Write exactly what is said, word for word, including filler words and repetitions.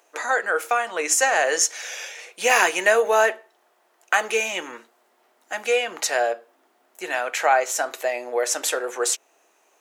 partner finally says, yeah, you know what? I'm game. I'm game to, you know, try something where some sort of restriction